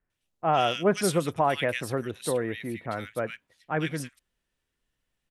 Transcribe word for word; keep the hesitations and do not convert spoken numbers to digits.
Uh, listeners of the podcast have heard this story a few times, but I was in